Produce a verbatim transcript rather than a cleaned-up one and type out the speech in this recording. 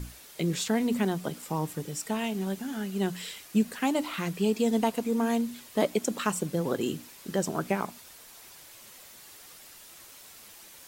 and you're starting to kind of like fall for this guy, and you're like, oh, you know, you kind of had the idea in the back of your mind that it's a possibility it doesn't work out.